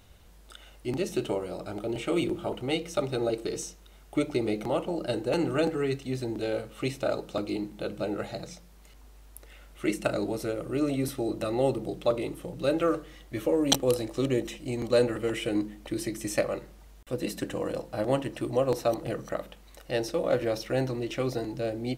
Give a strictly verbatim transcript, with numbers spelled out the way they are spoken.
In this tutorial, I'm going to show you how to make something like this. Quickly make a model and then render it using the Freestyle plugin that Blender has. Freestyle was a really useful downloadable plugin for Blender before it was included in Blender version two sixty-seven. For this tutorial, I wanted to model some aircraft, and so I've just randomly chosen the mid